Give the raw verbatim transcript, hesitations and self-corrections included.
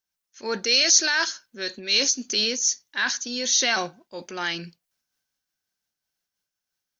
Foar deaslach wurdt meastentiids acht jier sel oplein.